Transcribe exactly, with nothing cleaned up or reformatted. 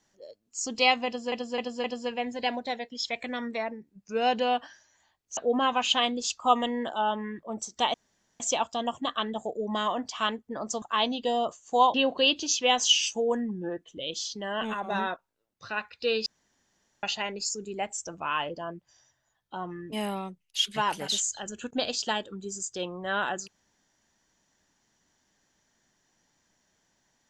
zu der würde sie, würde sie, würde sie, würde sie, wenn sie der Mutter wirklich weggenommen werden würde, zur Oma wahrscheinlich kommen. Ähm, und da ist ja auch dann noch eine andere Oma und Tanten und so einige vor. Theoretisch wäre es schon möglich, ne? Mhm. Aber praktisch wahrscheinlich so die letzte Wahl dann. Ähm, ja, war, war das, also tut mir echt leid um dieses Ding, ne? Also